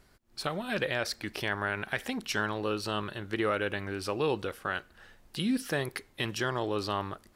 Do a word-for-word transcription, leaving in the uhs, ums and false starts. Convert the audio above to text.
So I wanted to ask you, Cameron, I think journalism and video editing is a little different. Do you think in journalism,